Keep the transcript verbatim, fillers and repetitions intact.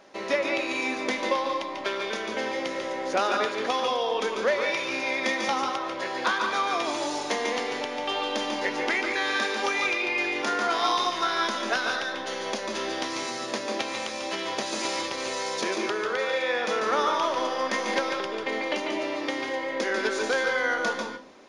Days before, sun is cold and rain is hot. I know it's been that way for all my time. Till forever on it goes, through the circle